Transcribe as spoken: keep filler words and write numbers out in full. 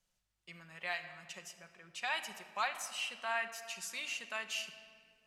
именно реально начать себя приучать, эти пальцы считать, часы считать,